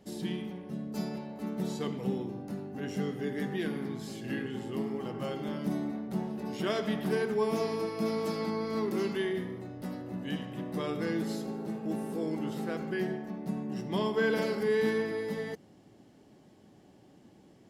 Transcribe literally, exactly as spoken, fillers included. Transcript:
Si, ça manque, mais je verrai bien s'ils ont la banane. J'habiterai Douarnenez, ville qui paraisse au fond de sa baie. Je m'en vais la ré